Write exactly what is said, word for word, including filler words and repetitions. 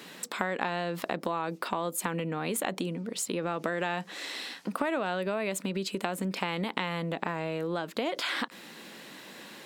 part of a blog called Sound and Noise at the University of Alberta quite a while ago, I guess maybe two thousand ten, and I loved it.